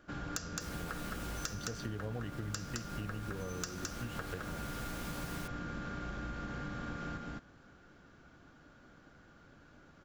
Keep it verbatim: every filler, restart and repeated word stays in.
Donc ça, c'est vraiment les communautés qui émigrent euh, le plus en fait.